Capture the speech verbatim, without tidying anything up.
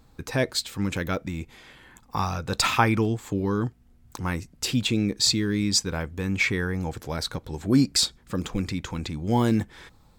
the text from which I got the uh, the title for my teaching series that I've been sharing over the last couple of weeks from twenty twenty-one.